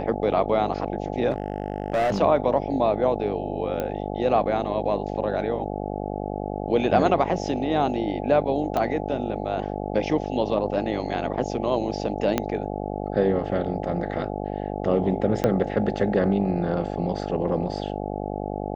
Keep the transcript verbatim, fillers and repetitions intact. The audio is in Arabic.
بيحبوا يلعبوا يعني حريف فيها. مم. فسواء بروح هم بيقعدوا يلعبوا يعني وانا بقعد اتفرج عليهم. وللامانه ايوه. بحس ان هي يعني لعبه ممتعه جدا لما بشوف نظرات عينيهم، يعني بحس ان هم مستمتعين كده. ايوه فعلا انت عندك حق. طيب انت مثلا بتحب تشجع مين في مصر بره مصر؟